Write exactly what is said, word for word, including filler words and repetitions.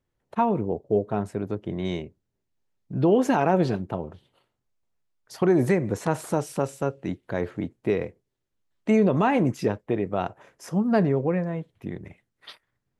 タオルを交換するときに、どうせ洗うじゃん、タオル。それで全部さっさっさっさって一回拭いて、っていうのを毎日やってれば、そんなに汚れないっていうね。